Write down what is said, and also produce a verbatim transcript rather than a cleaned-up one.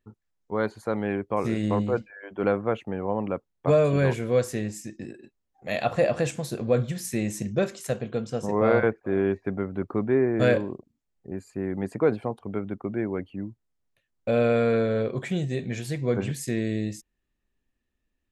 Ouais, c'est ça, mais je parle, je parle pas C'est... du- de la vache, mais vraiment de la Ouais, partie, ouais, genre. je vois. C'est, c'est- Mais après, après, je pense Wagyu, c'est c'est le bœuf qui s'appelle comme ça. C'est pas. Ouais, c'est c'est bœuf de Kobe. Et, Ouais. et c'est... Mais c'est quoi la différence entre bœuf de Kobe et Wagyu? Euh, aucune idée, mais je sais que Bah, Wagyu, je- c'est